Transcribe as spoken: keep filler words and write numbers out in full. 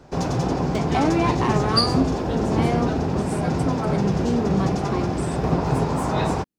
The area around Ismail was settled in pre-Roman times.